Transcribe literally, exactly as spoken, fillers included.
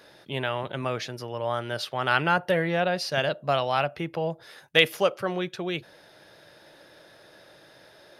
you know, emotions a little on this one. I'm not there yet. I said it, but a lot of people, they flip from week to week.